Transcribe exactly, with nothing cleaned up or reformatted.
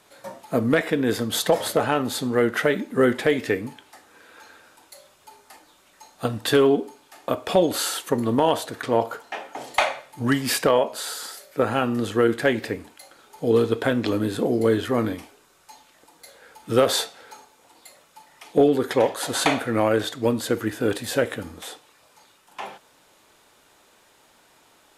a mechanism stops the hands from rotate, rotating until a pulse from the master clock restarts the hands rotating, although the pendulum is always running. Thus, all the clocks are synchronized once every thirty seconds.